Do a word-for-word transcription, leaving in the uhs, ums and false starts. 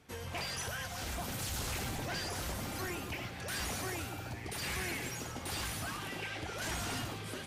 Free! Free! Free!